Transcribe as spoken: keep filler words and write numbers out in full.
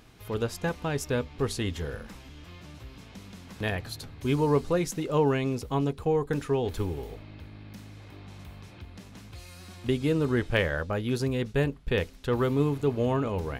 for the step-by-step procedure. Next, we will replace the O-rings on the core control tool. Begin the repair by using a bent pick to remove the worn O-ring.